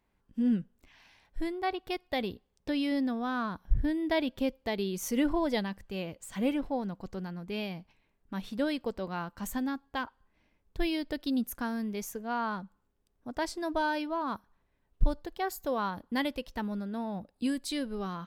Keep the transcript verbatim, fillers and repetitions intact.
うん。踏んだり蹴ったりというのは、踏んだり蹴ったりする方じゃなくて、される方のことなので、まあ、ひどいことが重なったという時に使うんですが、私の場合は、ポッドキャストは慣れてきたものの、YouTube は